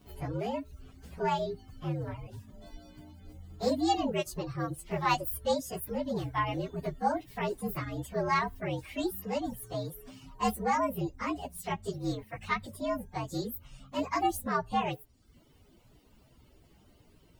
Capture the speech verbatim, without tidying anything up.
to live, play, and learn. Avian Enrichment Homes provide a spacious living environment with a boat front design to allow for increased living space, as well as an unobstructed view for cockatiels, budgies, and other small parrots.